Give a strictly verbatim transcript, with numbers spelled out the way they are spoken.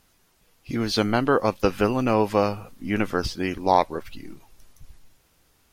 He was a member of the Villanova University Law Review.